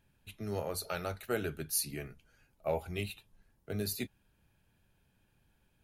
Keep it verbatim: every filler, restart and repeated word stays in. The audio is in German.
nicht nur aus einer Quelle beziehen, auch nicht, wenn es die